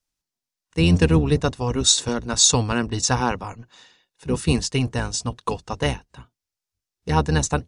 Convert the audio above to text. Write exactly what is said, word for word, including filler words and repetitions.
Det är inte roligt att vara russfödd när sommaren blir så här varm, för då finns det inte ens något gott att äta. Jag hade nästan